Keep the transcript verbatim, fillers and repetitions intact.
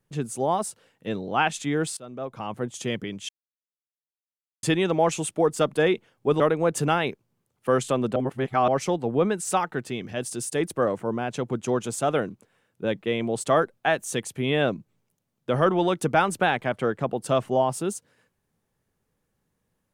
Washington's loss in last year's Sun Belt Conference Championship. Continue the Marshall Sports Update with starting with tonight. First on the Dome for Marshall, the women's soccer team heads to Statesboro for a matchup with Georgia Southern. That game will start at six p.m. The Herd will look to bounce back after a couple tough losses.